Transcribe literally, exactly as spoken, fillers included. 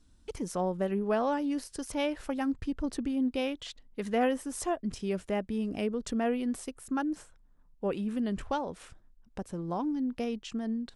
It is all very well, I used to say, for young people to be engaged, if there is a certainty of their being able to marry in six months, or even in twelve. But a long engagement...